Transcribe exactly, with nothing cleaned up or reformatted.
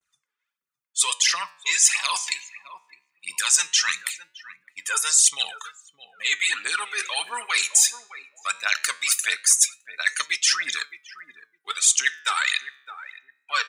So Trump is healthy. He doesn't drink. He doesn't smoke. Maybe a little bit overweight, but that could be fixed. That could be treated with a strict diet. But